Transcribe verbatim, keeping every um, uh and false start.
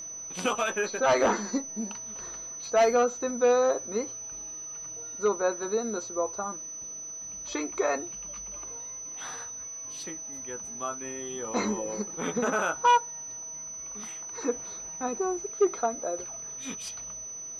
Steiger! Steiger aus dem Bild! Nicht? So, wer, wer will denn das überhaupt haben? Schinken! Schinken gets money, oh. Alter, sind wir krank, Alter.